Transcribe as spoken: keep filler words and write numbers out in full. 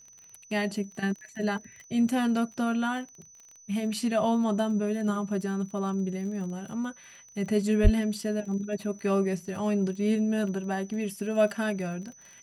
Gerçekten mesela intern doktorlar hemşire olmadan böyle ne yapacağını falan bilemiyorlar. Ama e, tecrübeli hemşireler onlara çok yol gösteriyor. on yıldır, yirmi yıldır belki bir sürü vaka gördü.